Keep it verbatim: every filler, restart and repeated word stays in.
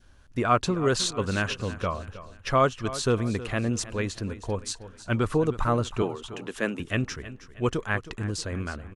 The artillerists of the National Guard, charged with serving the cannons placed in the courts and before the palace doors to defend the entry, were to act in the same manner.